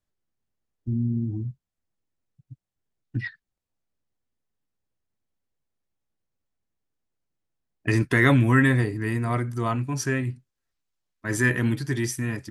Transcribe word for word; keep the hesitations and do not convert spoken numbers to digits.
Hum, A gente pega amor, né, velho? Daí na hora de doar não consegue. Mas é, é muito triste, né?